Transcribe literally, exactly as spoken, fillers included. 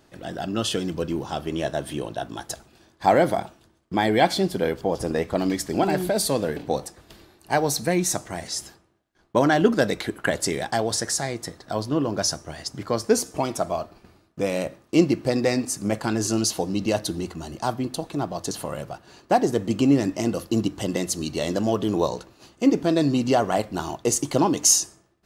I'm not sure anybody will have any other view on that matter. However, my reaction to the report and the economics thing, when mm. I first saw the report, I was very surprised. But when I looked at the criteria, I was excited. I was no longer surprised, because this point about the independent mechanisms for media to make money, I've been talking about it forever. That is the beginning and end of independent media in the modern world. Independent media right now is economics.